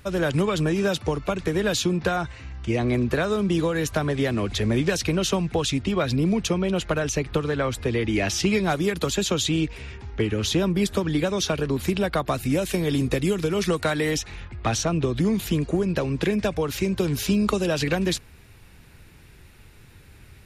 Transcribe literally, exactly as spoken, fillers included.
de las nuevas medidas por parte de la Xunta que han entrado en vigor esta medianoche. Medidas que no son positivas ni mucho menos para el sector de la hostelería. Siguen abiertos, eso sí, pero se han visto obligados a reducir la capacidad en el interior de los locales, pasando de un cincuenta a un treinta por ciento en cinco de las grandes